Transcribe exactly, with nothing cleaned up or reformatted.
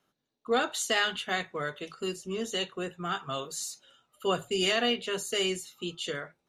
Grubb's soundtrack work includes music with Matmos for Thierry Jousse's feature.